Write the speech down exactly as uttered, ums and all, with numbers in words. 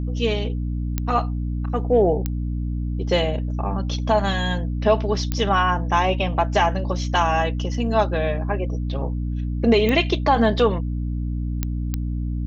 거기에 하, 하고 이제 어, 기타는 배워보고 싶지만 나에겐 맞지 않은 것이다 이렇게 생각을 하게 됐죠. 근데 일렉 기타는 좀